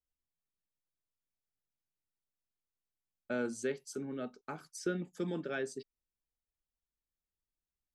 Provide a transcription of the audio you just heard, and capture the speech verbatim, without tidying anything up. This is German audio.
Äh, sechzehnhundertachtzehn, fünfunddreißig.